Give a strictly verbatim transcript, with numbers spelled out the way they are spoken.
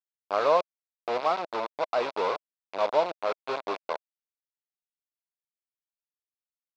ভাৰত বিমান যৌথ আয়োগৰ নৱম ভাৰতীয় বৈঠক।